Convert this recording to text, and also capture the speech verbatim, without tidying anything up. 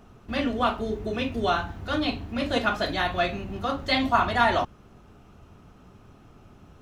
ไม่รู้อ่ะกูกูไม่กลัวก็ไงไม่เคยทำสัญญาไว้มึงก็แจ้งความไม่ได้หรอก